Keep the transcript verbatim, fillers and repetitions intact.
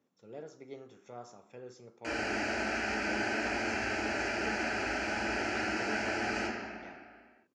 So let us begin to trust our fellow Singaporeans. Yeah.